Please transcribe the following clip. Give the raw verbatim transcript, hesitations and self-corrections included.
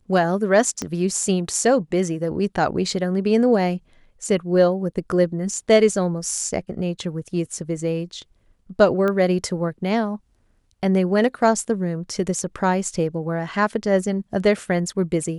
Well, the rest of you seemed so busy that we thought we should only be in the way, said Will with a glibness that is almost second nature with youths of his age. But we're ready to work now. And they went across the room to the surprise table where a half a dozen of their friends were busy.